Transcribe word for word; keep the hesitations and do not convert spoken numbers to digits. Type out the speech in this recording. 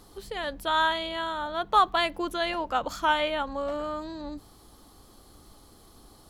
เสียใจอ่ะแล้วต่อไปกูจะอยู่กับใครอ่ะมึง